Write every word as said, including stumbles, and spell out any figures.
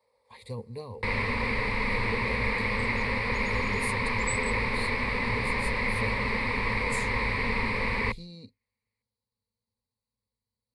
I don't know. He